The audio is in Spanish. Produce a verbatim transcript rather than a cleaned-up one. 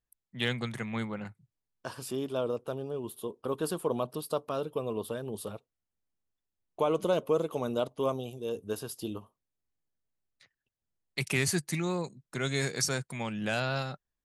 Yo la encontré muy buena. Sí, la verdad también me gustó. Creo que ese formato está padre cuando lo saben usar. ¿Cuál otra me puedes recomendar tú a mí de, de ese estilo? Es que de ese estilo, creo que esa es como la